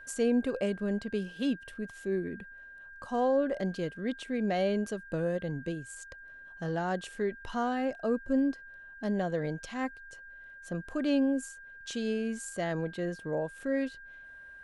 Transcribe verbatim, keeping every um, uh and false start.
seemed to Edwin to be heaped with food, cold and yet rich remains of bird and beast, a large fruit pie opened, another intact, some puddings, cheese, sandwiches, raw fruit,